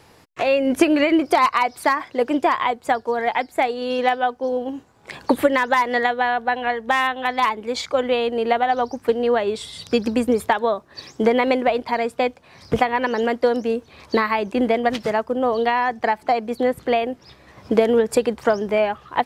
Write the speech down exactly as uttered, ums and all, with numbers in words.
Eh singile ni cha absa loko cha absa ku ri absa yi lava ku ku pfuna vana lava va nga va nga le handle xikolweni lava lava ku pfuniwa hi business ta vona then na many va interested nhlangana mani mantombi na hiding then va byela ku no nga draft a business plan then we'll take it from there.